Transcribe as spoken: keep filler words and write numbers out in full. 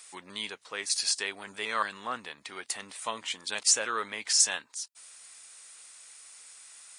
would need a place to stay when they are in London to attend functions et cetera makes sense.